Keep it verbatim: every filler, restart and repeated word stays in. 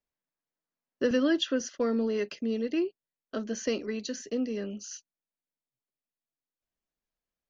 The village was formerly a community of the Saint Regis Indians.